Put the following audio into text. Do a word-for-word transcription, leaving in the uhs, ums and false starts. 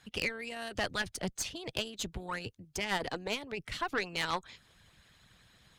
area that left a teenage boy dead. A man recovering now